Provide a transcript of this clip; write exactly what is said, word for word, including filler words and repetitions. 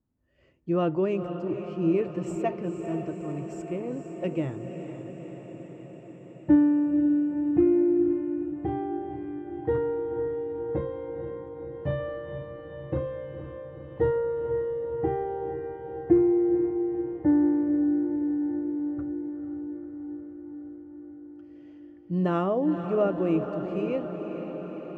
You are going to hear the second pentatonic scale again. Now you are going to hear